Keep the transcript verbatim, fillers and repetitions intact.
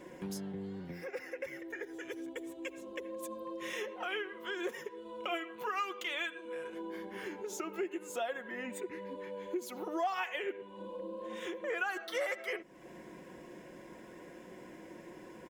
I'm, I'm broken. Something inside of me is, is rotten, and I can't. Con-